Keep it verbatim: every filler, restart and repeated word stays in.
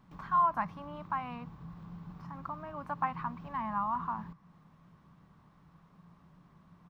ถ้าออกจากที่นี่ไปฉันก็ไม่รู้จะไปทำที่ไหนแล้วอะค่ะ